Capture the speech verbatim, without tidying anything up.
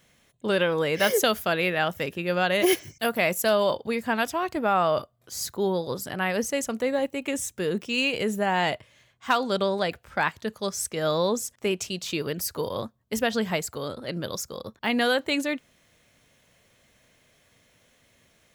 Literally. That's so funny now thinking about it. Okay, so we kind of talked about schools, and I would say something that I think is spooky is that how little like practical skills they teach you in school, especially high school and middle school. I know that things are